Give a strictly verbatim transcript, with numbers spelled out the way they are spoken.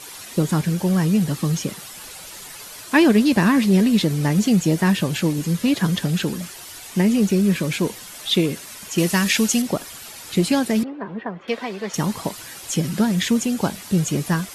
有造成宫外孕的风险。而有着一百二十年历史的男性结扎手术已经非常成熟了。男性节育手术是结扎输精管，只需要在阴囊上切开一个小口，剪断输精管并结扎。